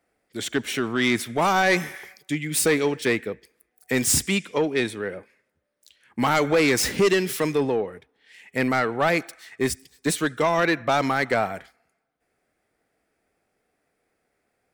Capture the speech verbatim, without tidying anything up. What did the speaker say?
The scripture reads, "Why do you say, O Jacob, and speak, O Israel? My way is hidden from the Lord, and my right is disregarded by my God."